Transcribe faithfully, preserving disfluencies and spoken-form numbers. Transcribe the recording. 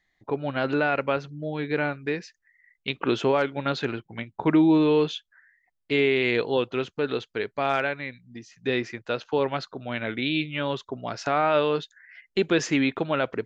como unas larvas muy grandes, incluso algunas se los comen crudos, eh, otros pues los preparan en dis- de distintas formas, como en aliños, como asados, y pues sí vi como la